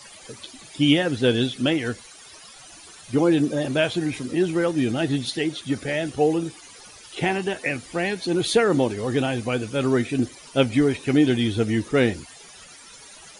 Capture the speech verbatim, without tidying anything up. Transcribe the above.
Kiev, that is, mayor, joined ambassadors from Israel, the United States, Japan, Poland, Canada, and France in a ceremony organized by the Federation of Jewish Communities of Ukraine.